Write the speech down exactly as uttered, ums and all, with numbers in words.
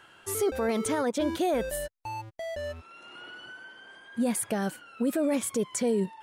Super intelligent kids. Yes, Gov. We've arrested two.